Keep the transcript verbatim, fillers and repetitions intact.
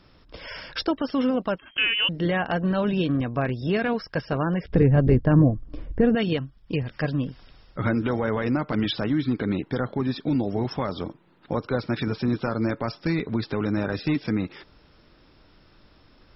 што паслужыла падставай для аднаўлення бар'ераў, скасаваных тры гады таму. Перадае Ігор Карней. Гандлёвая вайна паміж саюзнікамі пераходзіць у новую фазу. У адказ на фітасанітарныя пасты, выстаўленыя расейцамі,